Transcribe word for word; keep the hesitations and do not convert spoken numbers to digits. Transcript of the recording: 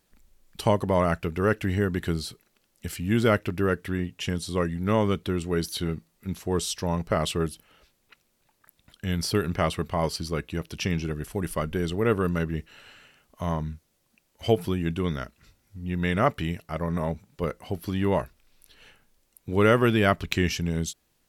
talk about Active Directory here because if you use Active Directory, chances are you know that there's ways to enforce strong passwords and certain password policies, like you have to change it every forty-five days or whatever it may be. Um, hopefully you're doing that. You may not be, I don't know, but hopefully you are. Whatever the application is,